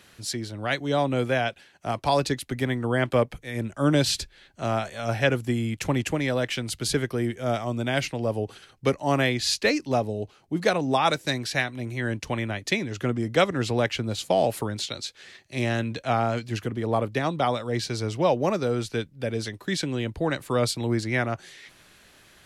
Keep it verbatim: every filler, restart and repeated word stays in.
season, right? We all know that. Uh, politics beginning to ramp up in earnest uh, ahead of the twenty twenty election, specifically uh, on the national level. But on a state level, we've got a lot of things happening here in twenty nineteen. There's going to be a governor's election this fall, for instance, and uh, there's going to be a lot of down ballot races as well. One of those that that is increasingly important for us in Louisiana